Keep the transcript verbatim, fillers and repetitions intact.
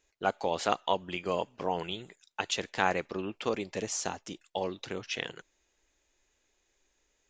La cosa obbligò Browning a cercare produttori interessati oltreoceano.